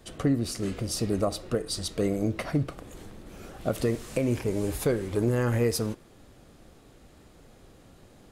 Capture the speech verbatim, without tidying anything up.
Previously considered us Brits as being incapable of doing anything with food, and now here's a